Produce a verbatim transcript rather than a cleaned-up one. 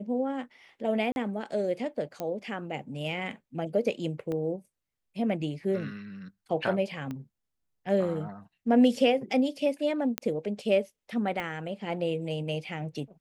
เพราะว่าเราแนะนำว่า เออ ถ้าเกิดเขาทำแบบเนี้ย มันก็จะ improve ให้มันดีขึ้อืน ม เขาคก็รับ ไม่ทำ เออ๋อ อ มันมีเคส อันนี้เคสเนี้ยมันถือว่าเป็นเคสธรรมดาไหมคะ? ใน ใน ในทางจิต